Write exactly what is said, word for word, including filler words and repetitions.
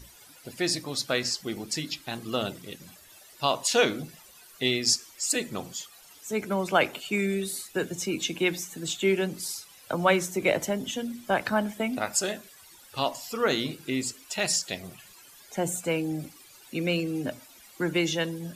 the physical space we will teach and learn in. Part two is signals. Signals like cues that the teacher gives to the students and ways to get attention, that kind of thing. That's it. Part three is testing. Testing, you mean revision